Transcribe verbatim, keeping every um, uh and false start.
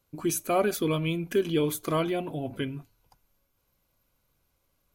Conquistare solamente gli Australian Open.